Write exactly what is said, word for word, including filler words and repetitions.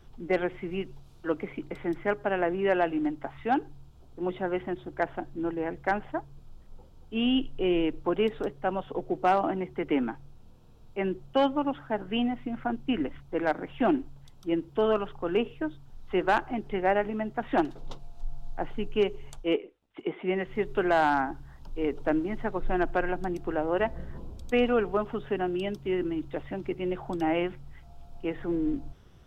de recibir lo que es esencial para la vida, la alimentación, que muchas veces en su casa no le alcanza, y eh, por eso estamos ocupados en este tema. En todos los jardines infantiles de la región y en todos los colegios se va a entregar alimentación. Así que, eh, si bien es cierto, la eh, también se acogieron a paro las manipuladoras, pero el buen funcionamiento y administración que tiene JUNAEV, que es un